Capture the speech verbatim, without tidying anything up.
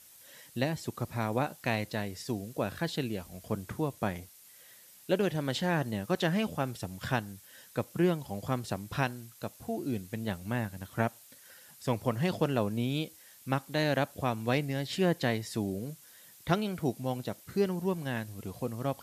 และสุขภาวะกายใจสูงกว่าค่าเฉลี่ยของคนทั่วไปและโดยธรรมชาติเนี่ยก็จะให้ความสำคัญกับเรื่องของความสัมพันธ์กับผู้อื่นเป็นอย่างมากนะครับส่งผลให้คนเหล่านี้มักได้รับความไว้เนื้อเชื่อใจสูงทั้งยังถูกมองจากเพื่อนร่วมงานหรือคนรอบ